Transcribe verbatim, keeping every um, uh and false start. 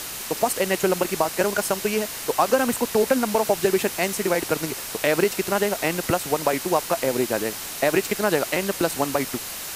तो first N natural number की बात करें उनका सम तो ये है। तो अगर हम इसको total number of observation N से डिवाइड कर देंगे तो एवरेज कितना आ जाएगा, N plus one by two आपका एवरेज आ जाएगा। एवरेज कितना आ जाएगा, N plus one by two.